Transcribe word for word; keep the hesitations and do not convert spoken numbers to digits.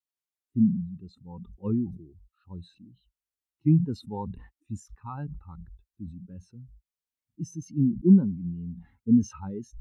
finden Sie das Wort Euro scheußlich? Klingt das Wort Fiskalpakt für Sie besser? Ist es Ihnen unangenehm, wenn es heißt,